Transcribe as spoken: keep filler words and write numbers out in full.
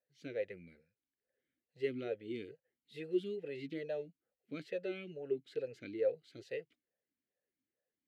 जागायदोंमोन। जेब्ला बियो जिगुजौ ब्रैजिदाइन आव वासेदा मुलुगसोलोंसालियाव सासे